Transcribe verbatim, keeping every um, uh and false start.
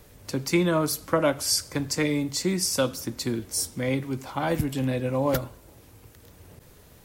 Totino's products contain cheese substitutes made with hydrogenated oil.